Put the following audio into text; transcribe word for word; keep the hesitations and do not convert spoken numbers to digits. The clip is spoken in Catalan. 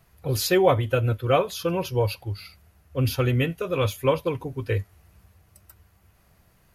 El seu hàbitat natural són els boscos, on s'alimenta de les flors del cocoter.